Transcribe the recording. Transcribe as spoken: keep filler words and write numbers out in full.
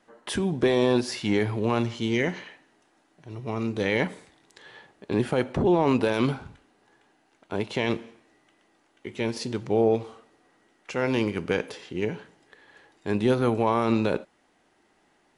two bands here, one here and one there, and if I pull on them, I can you can see the ball turning a bit here, and the other one that